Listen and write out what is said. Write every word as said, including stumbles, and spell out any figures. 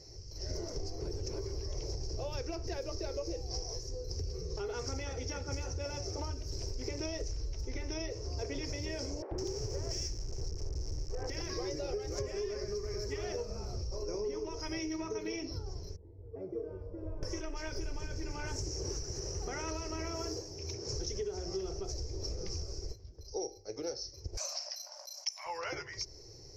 Oh, I blocked it, I blocked it, I blocked it. I'm, I'm coming out, Ijam, coming out, stay alive, come on. You can do it, you can do it. I believe in you. Yeah, right there, right there. Yeah. He will come in, he will come in. Kill him, Mara, kill him, Mara, kill him, Mara. Mara, one, Mara, one. I should give it a hand, oh, my goodness. Our enemies.